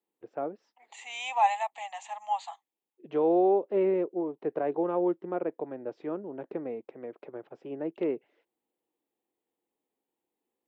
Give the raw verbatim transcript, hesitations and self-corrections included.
¿sabes? Sí, vale la pena, es hermosa. Yo eh, u- te traigo una última recomendación, una que me, que me, que me fascina y que